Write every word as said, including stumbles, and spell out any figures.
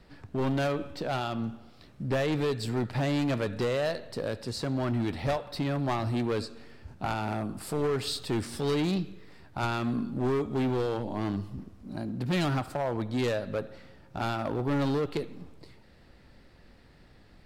We'll note um, David's repaying of a debt uh, to someone who had helped him while he was uh, forced to flee. Um, we, we will, um, depending on how far we get, but uh, we're going to look at